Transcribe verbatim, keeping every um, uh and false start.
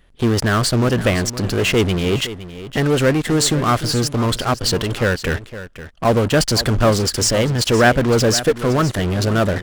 He was now somewhat advanced into the shaving age, and was ready to assume offices the most opposite in character. Although justice compels us to say Mister Rapid was as fit for one thing as another.